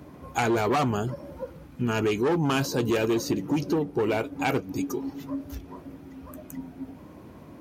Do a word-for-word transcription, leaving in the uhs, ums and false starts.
Alabama navegó más allá del Circuito Polar Ártico.